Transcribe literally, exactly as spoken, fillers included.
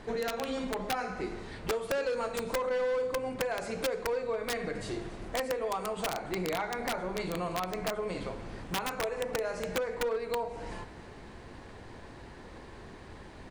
Seguridad muy importante. Yo a ustedes les mandé un correo hoy con un pedacito de código de membership. Ese lo van a usar. Dije, hagan caso omiso. No, no hacen caso omiso. Van a coger ese pedacito de código